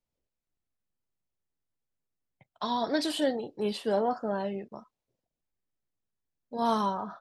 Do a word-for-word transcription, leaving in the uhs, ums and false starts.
哦，那就是你你学了荷兰语吗？哇，